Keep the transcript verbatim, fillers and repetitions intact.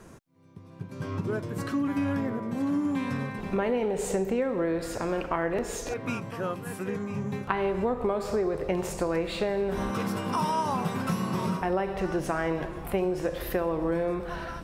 It's cool if you're in the mood. My name is Cynthia Roos. I'm an artist. It become flu. I work mostly with installation. It's all. I like to design things that fill a room.